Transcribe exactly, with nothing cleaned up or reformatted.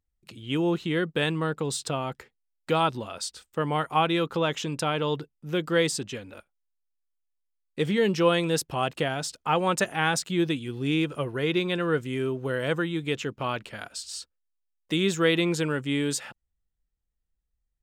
You will hear Ben Merkles talk Godlust from our audio collection titled The Grace Agenda. If you're enjoying this podcast, I want to ask you that you leave a rating and a review wherever you get your podcasts. These ratings and reviews